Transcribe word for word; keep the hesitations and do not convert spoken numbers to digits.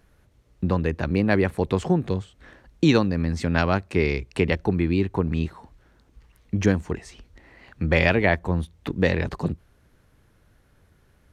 donde también había fotos juntos y donde mencionaba que quería convivir con mi hijo. Yo enfurecí. Verga, con tu, verga, con